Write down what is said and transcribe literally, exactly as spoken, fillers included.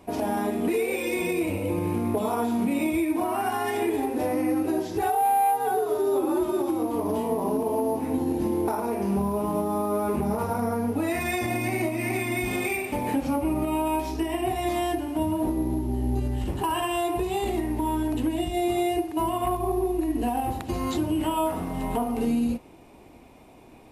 And me, watch me winding in the snow. I'm on my way, 'cause I'm lost and alone. I've been wandering long enough to know I'm leaving.